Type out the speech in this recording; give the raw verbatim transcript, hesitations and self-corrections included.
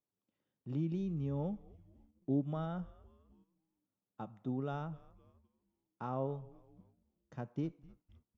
Lily Neo Umar Abdullah Al Khatib